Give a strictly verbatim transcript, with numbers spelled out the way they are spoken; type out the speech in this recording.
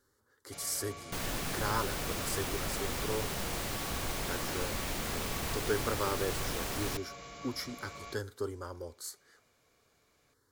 keď sedí kráľ, ktorý sedí na svojom tróne. Takže toto je prvá vec, že Ježiš učí ako ten, ktorý má moc.